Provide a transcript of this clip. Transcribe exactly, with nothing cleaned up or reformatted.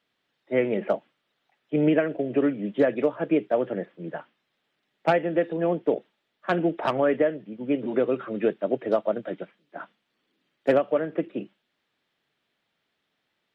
대응해서 긴밀한 공조를 유지하기로 합의했다고 전했습니다. 바이든 대통령은 또 한국 방어에 대한 미국의 노력을 강조했다고 백악관은 밝혔습니다. 백악관은 특히